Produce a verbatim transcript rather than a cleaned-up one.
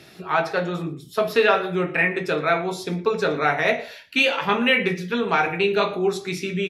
आज का जो सबसे ज्यादा जो ट्रेंड चल रहा है वो सिंपल चल रहा है कि हमने डिजिटल मार्केटिंग का कोर्स किसी भी